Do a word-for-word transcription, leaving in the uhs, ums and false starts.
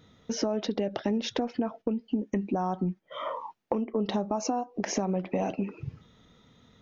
sollte der Brennstoff nach unten entladen und unter Wasser gesammelt werden.